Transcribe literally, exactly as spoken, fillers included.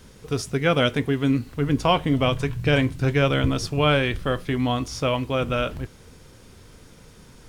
this together. I think we've been we've been talking about to getting together in this way for a few months, so I'm glad that we